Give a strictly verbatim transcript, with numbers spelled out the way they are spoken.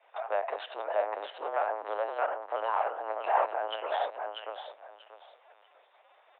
Werkestum, Werkestum, ein Geländer, ein Polizei, ein Gleisanschluss, Anschluss.